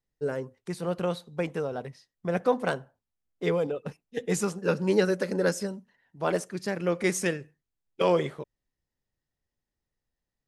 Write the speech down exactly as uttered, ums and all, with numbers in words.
online, que son otros veinte dólares. ¿Me la compran? Y bueno, esos, los niños de esta generación van a escuchar lo que es el, no, hijo.